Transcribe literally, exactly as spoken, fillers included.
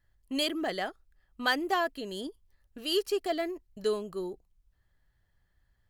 Nirmala Mandakini వీచికలఁ దూంగు